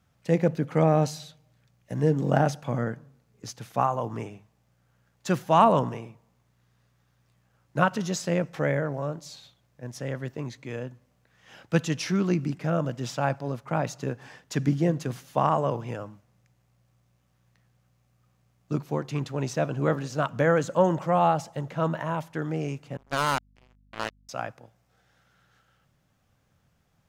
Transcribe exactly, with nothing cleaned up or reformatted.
Take up the cross, and then the last part is to follow me. To follow me. Not to just say a prayer once and say everything's good, but to truly become a disciple of Christ, to, to begin to follow him. Luke fourteen twenty-seven, whoever does not bear his own cross and come after me cannot be my disciple.